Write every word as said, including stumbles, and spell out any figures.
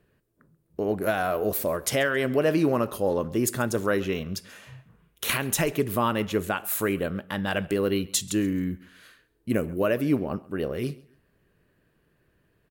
or uh, authoritarian, whatever you want to call them, these kinds of regimes can take advantage of that freedom and that ability to do, you know, whatever you want, really,